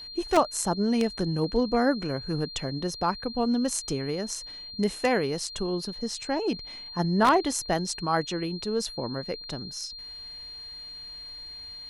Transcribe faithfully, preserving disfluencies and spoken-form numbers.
He thought suddenly of the noble burglar who had turned his back upon the mysterious, nefarious tools of his trade, and now dispensed margarine to his former victims.